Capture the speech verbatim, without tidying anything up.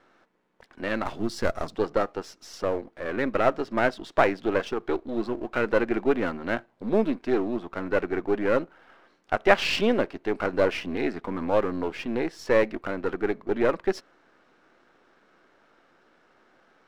Né, na Rússia as duas datas são é, lembradas, mas os países do leste europeu usam o calendário gregoriano. Né? O mundo inteiro usa o calendário gregoriano. Até a China, que tem o calendário chinês e comemora o Ano Novo Chinês, segue o calendário gregoriano, porque